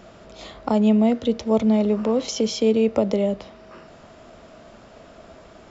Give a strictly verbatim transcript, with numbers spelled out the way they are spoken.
аниме притворная любовь все серии подряд